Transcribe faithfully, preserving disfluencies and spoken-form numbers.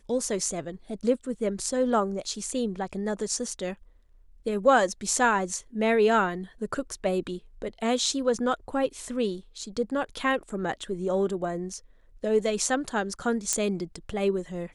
also seven, had lived with them so long that she seemed like another sister. There was, besides, Marianne, the cook's baby, but as she was not quite three, she did not count for much with the older ones, though they sometimes condescended to play with her.